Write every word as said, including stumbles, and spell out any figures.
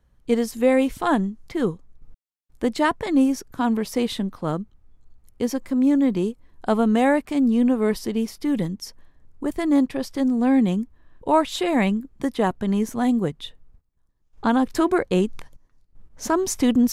It is very fun, too. The Japanese Conversation Club is a community of American university students with an interest in learning or sharing the Japanese language. On October eighth, some students